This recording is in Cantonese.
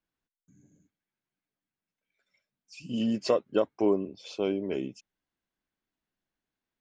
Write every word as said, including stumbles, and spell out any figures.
資質一般，雖微